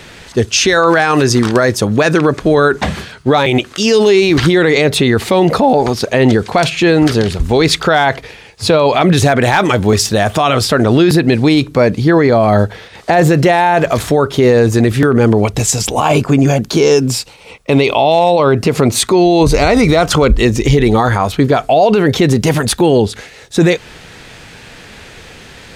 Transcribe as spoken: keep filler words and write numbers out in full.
the chair around as he writes a weather report. Ryan Ely here to answer your phone calls and your questions. There's a voice crack. So I'm just happy to have my voice today. I thought I was starting to lose it midweek, but here we are. As a dad of four kids, and if you remember what this is like when you had kids, and they all are at different schools, and I think that's what is hitting our house. We've got all different kids at different schools. So they